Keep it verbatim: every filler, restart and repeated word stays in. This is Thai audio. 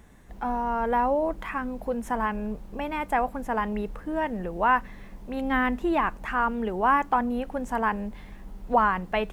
เอ่อแล้วทางคุณสรัญไม่แน่ใจว่าคุณสรัญมีเพื่อนหรือว่ามีงานที่อยากทำหรือว่าตอนนี้คุณสรัญหว่านไป